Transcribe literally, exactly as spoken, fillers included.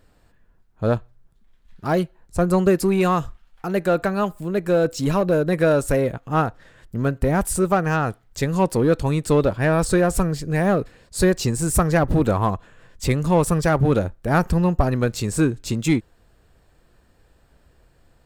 好的，来，三中队注意哈、哦、啊，那个刚刚扶那个几号的那个谁啊，你们等一下吃饭哈，前后左右同一桌的，还有要睡在上，还有睡在寝室上下铺的哈，前后上下铺的，等一下通通把你们寝室请去。